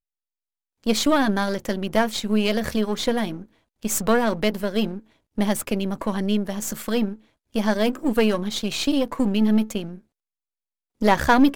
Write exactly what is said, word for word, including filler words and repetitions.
ישוע אמר לתלמידיו שהוא ילך לירושלים, יסבול הרבה דברים, מהזקנים הכהנים והסופרים, יהרג וביום השלישי יקום מן המתים. לאחר מכן